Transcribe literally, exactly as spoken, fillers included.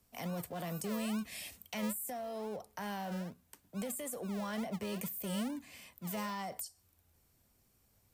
and with what I'm doing. And so um, this is one big thing that